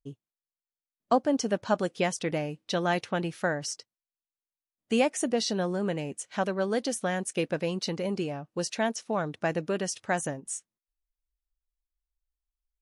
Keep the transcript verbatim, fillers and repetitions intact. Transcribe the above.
Opened to the public yesterday, July twenty-first. The exhibition illuminates how the religious landscape of ancient India was transformed by the Buddhist presence.